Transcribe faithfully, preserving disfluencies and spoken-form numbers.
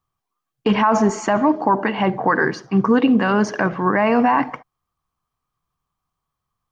It houses several corporate headquarters, including those of Rayovac.